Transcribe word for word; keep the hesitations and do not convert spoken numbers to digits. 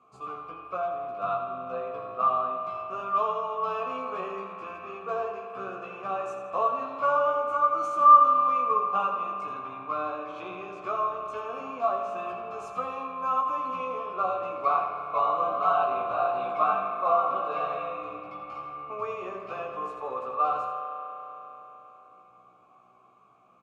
Slipping fairies and they don't lie. They're already rigged to be ready for the ice. On your birds of the southern we will have you to beware. She is going to the ice in the spring of the year. Laddie whack, follow laddie, laddie whack, follow day. We had little sport at last.